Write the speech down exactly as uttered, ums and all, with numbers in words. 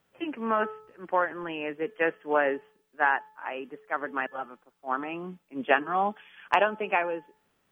I think most importantly is it just was that I discovered my love of performing in general. I don't think I was